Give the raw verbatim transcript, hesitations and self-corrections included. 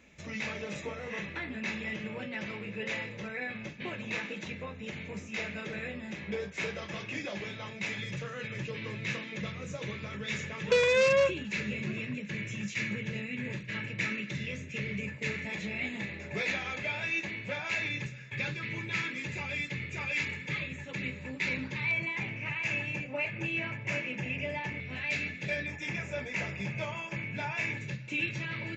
I know me alone, I go wiggle like worm. Body I can chip up it, pussy I go burn. Next said I can kill you well long till it turn. Make you run some dance, I will arrest and run. Teach me your name, you can teach you will learn. Pocket on me case till the court adjourn. Well alright, right, got you put on me tight, tight. Ice up me foot, them I like high. Wet me up with the big long pipe. Anything you say me cocky don't like. Teacher